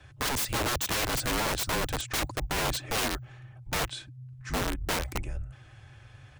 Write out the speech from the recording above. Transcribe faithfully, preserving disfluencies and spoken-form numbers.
Plus, he nudged Avis and Laszlo to stroke the boy's hair, but drew it back again.